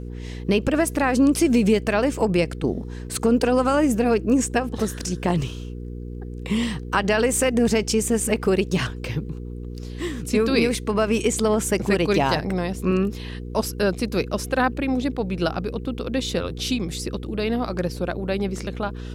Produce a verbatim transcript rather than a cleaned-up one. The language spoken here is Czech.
Nejprve strážníci vyvětrali v objektu, zkontrolovali zdravotní stav postříkaný a dali se do řeči se sekuriťákem. Cituji. Mě už pobaví i slovo sekuriťák. Sekuriťák, no jasně. Mm. Os, cituji. Ostrá prý muže pobídla, aby odtud odešel, čímž si od údajného agresora údajně vyslechla